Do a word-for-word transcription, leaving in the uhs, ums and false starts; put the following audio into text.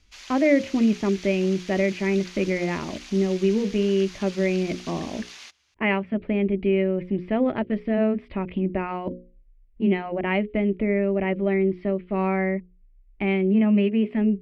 other twenty-somethings that are trying to figure it out. You know, we will be covering it all. I also plan to do some solo episodes talking about, you know, what I've been through, what I've learned so far, and, you know, maybe some